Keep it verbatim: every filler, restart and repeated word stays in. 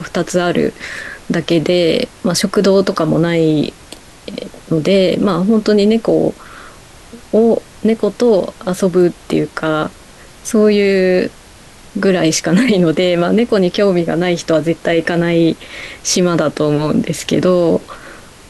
ふたつあるだけで、まあ、食堂とかもないので、まあ本当に猫を猫と遊ぶっていうかそういうぐらいしかないので、まあ、猫に興味がない人は絶対行かない島だと思うんですけど、